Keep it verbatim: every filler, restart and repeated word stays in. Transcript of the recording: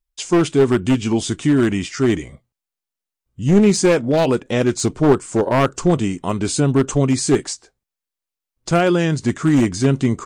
first ever digital securities trading. Unisat Wallet added support for A R C twenty on December twenty-sixth. Thailand's decree exempting